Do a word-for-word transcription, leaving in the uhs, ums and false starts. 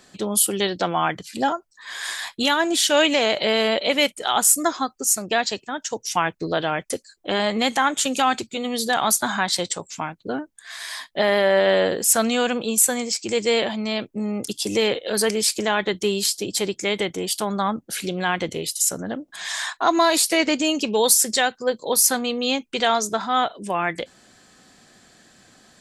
unsurları da vardı filan. Yani şöyle, e, evet aslında haklısın, gerçekten çok farklılar artık. E, neden? Çünkü artık günümüzde aslında her şey çok farklı. E, sanıyorum insan ilişkileri hani m, ikili özel ilişkiler de değişti, içerikleri de değişti, ondan filmler de değişti sanırım. Ama işte dediğin gibi o sıcaklık, o samimiyet biraz daha vardı.